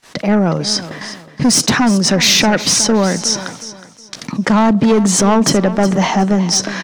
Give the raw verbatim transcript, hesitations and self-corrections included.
arrows, whose tongues are sharp swords. God be exalted above the heavens,